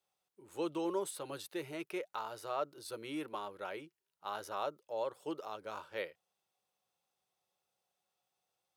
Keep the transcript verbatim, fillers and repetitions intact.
وہ دونوں سمجھتے ہیں کہ آزاد ضمیر ماورائی، آزاد اور خود آگاہ ہے۔